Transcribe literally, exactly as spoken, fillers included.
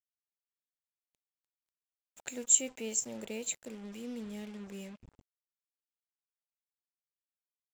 включи песню гречка люби меня люби